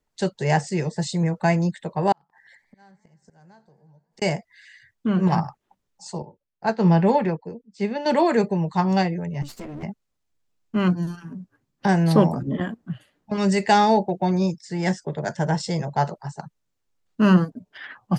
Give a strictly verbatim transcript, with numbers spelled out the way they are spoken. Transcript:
ちょっと安いお刺身を買いに行くとかは、ナンセンスだなと思って、うんうん。まあ、そう。あと、まあ、労力。自分の労力も考えるようにはしてるね。うんうん。あの、そうだね。この時間をここに費やすことが正しいのかとかさ。うん。まあ、